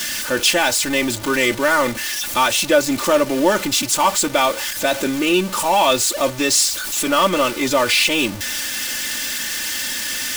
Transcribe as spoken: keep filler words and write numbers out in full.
her chest. Her name is Brene Brown. Uh, she does incredible work, and she talks about that the main cause of this phenomenon is our shame.